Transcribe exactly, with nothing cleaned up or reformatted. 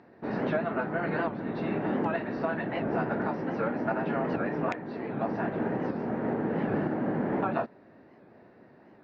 Gentlemen, a very good afternoon to you. My name is Simon Enza, the Customer Service Manager on today's flight to Los Angeles.